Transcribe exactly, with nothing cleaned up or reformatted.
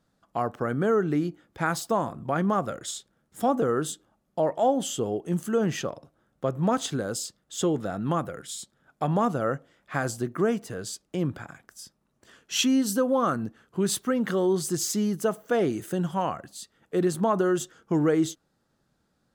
are primarily passed on by mothers. Fathers are also influential, but much less so than mothers. A mother has the greatest impact. She is the one who sprinkles the seeds of faith in hearts. It is mothers who raise